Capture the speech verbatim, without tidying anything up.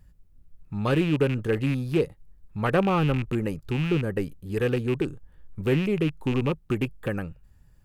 மறியுடன் றழீஇய மடமானம்பிணை துள்ளுநடை இரலையொடு வெள்ளிடைக் குழுமப் பிடிக்கணங்